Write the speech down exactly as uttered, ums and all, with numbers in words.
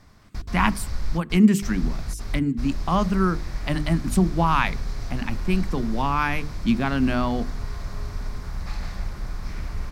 That's what industry was. And the other, and, and so why? And I think the why, you got to know